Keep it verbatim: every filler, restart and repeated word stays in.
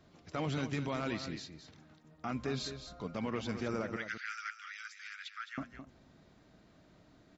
Estamos en el tiempo de análisis. Antes contamos lo esencial de la crónica de la actualidad exterior en España.